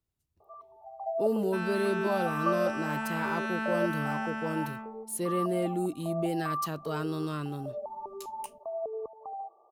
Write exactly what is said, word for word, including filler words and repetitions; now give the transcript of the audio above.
Ụmụ obere bọọlụ anọ na-acha akwụkwọ ndụ akwụkwọ ndụ sere n'elu igbe na-achatụ anụnụ anụnụ.